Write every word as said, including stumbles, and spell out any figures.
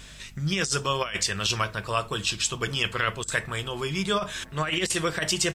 Не забывайте нажимать на колокольчик, чтобы не пропускать мои новые видео. Ну а если вы хотите